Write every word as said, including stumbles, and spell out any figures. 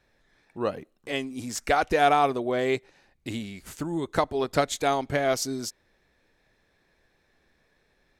Right. And he's got that out of the way. He threw a couple of touchdown passes.